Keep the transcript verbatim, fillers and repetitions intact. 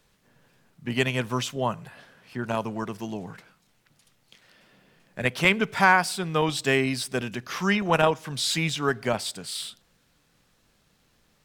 Beginning at verse one, hear now the word of the Lord. And it came to pass in those days that a decree went out from Caesar Augustus